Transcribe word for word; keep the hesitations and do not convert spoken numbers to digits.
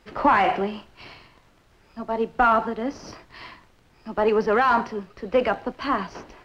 Quietly. Nobody bothered us. Nobody was around to, to dig up the past.